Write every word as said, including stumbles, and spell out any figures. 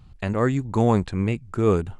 And are you going to make good